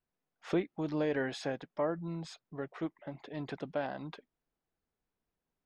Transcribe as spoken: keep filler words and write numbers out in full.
Fleetwood later said Barden's recruitment into the band